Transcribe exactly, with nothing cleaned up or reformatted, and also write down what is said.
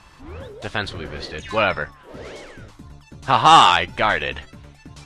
Defense will be boosted. Whatever. Haha, I guarded.